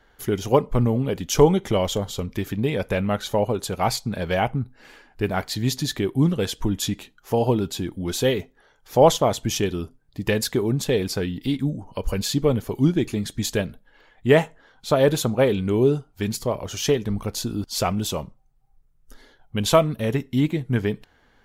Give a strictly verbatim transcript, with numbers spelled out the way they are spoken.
flyttes rundt på nogle af de tunge klodser, som definerer Danmarks forhold til resten af verden, den aktivistiske udenrigspolitik, forholdet til U S A, forsvarsbudgettet, de danske undtagelser i E U og principperne for udviklingsbistand, ja, så er det som regel noget, Venstre og Socialdemokratiet samles om. Men sådan er det ikke nødvendigt.